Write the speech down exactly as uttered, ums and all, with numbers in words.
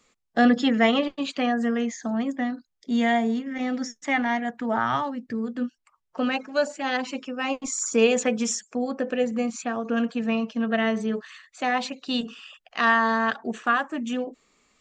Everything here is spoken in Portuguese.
Ano que vem a gente tem as eleições, né? E aí, vendo o cenário atual e tudo, como é que você acha que vai ser essa disputa presidencial do ano que vem aqui no Brasil? Você acha que ah, o fato de